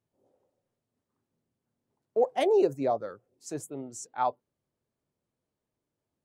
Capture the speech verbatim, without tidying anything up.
or any of the other systems out